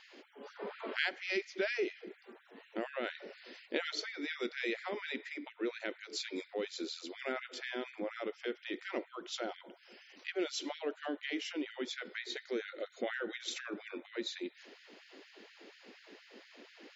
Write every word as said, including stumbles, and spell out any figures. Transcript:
Happy eighth day. All right. And I was thinking the other day, how many people really have good singing voices? Is one out of ten, one out of fifty? It kind of works out. Even a smaller congregation, you always have basically a choir. We just started one in Boise.